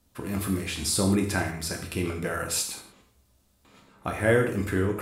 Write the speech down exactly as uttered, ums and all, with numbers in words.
for information so many times I became embarrassed. I hired Imperial